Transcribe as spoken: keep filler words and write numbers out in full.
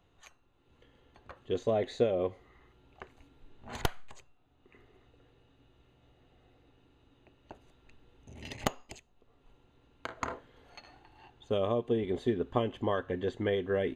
just like so. So hopefully you can see the punch mark I just made right